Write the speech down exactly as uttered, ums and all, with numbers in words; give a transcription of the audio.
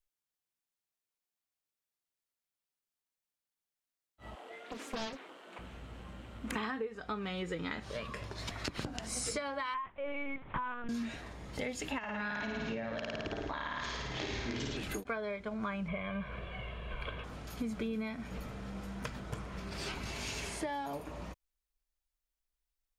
That is amazing, I think. So that is, um, there's the camera, and you're like, wow. Brother, don't mind him. He's being it. So,